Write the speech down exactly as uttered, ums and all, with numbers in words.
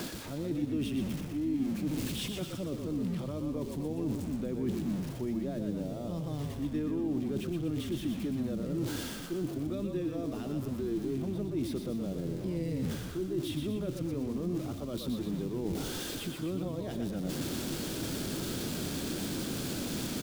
당의 리더십이 심각한 어떤 결함과 구멍을 내고 보인 게 아니냐. 어허. 이대로 우리가 총선을 칠 수 있겠느냐라는 그런 공감대가 많은 분들에게 형성돼 있었단 말이에요. 예. 그런데 지금 같은 경우는 아까 말씀드린 대로 지금 그런 상황이 아니잖아요.